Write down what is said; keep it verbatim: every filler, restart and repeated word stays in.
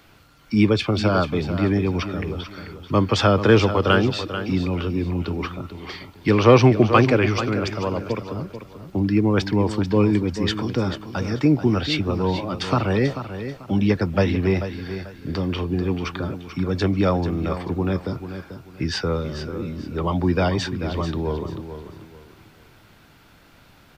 i vaig pensar, bé, un dia aniré a buscar-les. Van passar tres o quatre anys i no els havia venut a buscar. I aleshores un company, que ara justament estava a la porta, un dia me'l vaig trobar al futbol i li vaig dir, escolta, allà tinc un arxivador, et fa res? Un dia que et vagi bé, doncs el vindré a buscar. I vaig enviar una furgoneta i el van buidar i es van dur el...